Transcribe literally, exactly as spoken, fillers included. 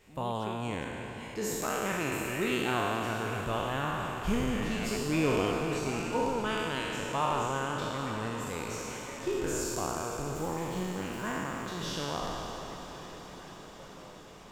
Ball. Despite we are ball. Can keep it real on Wednesday. Oh my, ball out on Wednesdays. Keep it spot before we can. I might just show up.